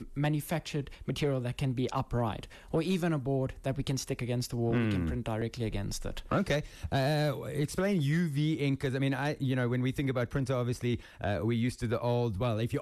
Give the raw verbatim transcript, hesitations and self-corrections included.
manufactured material that can be upright, or even a board that we can stick against the wall. Mm. We can print directly against it. Okay. Uh, explain U V ink, because I mean, I you know, when we think about printer, obviously uh, we're used to the old. Well, if you